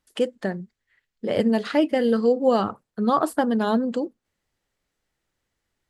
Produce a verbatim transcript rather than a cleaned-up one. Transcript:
جدا، لان الحاجة اللي هو ناقصة من عنده